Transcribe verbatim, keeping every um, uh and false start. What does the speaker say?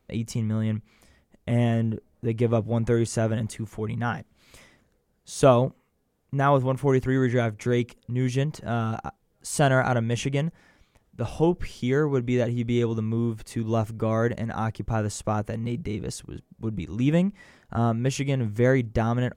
eighteen million, and they give up one thirty-seven and two forty-nine. So now with one forty-three, we draft Drake Nugent, uh, center out of Michigan. The hope here would be that he'd be able to move to left guard and occupy the spot that Nate Davis was would be leaving. Um, Michigan, very dominant